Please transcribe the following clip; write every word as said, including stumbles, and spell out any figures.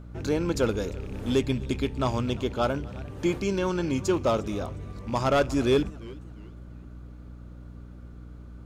Train में चढ़ गए, लेकिन टिकट न होने के कारण टीटी ने उन्हें नीचे उतार दिया। महाराज जी रेल